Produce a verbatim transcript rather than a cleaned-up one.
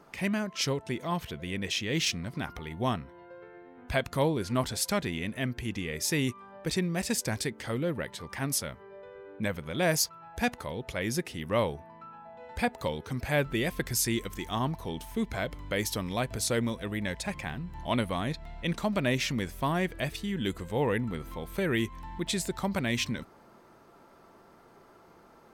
came out shortly after the initiation of Napoli one. Pepcol is not a study in M P D A C, but in metastatic colorectal cancer. Nevertheless, Pepcol plays a key role. Pepcol compared the efficacy of the arm called FUPEP based on liposomal irinotecan, Onivyde, in combination with five F U leucovorin with FOLFIRI, which is the combination of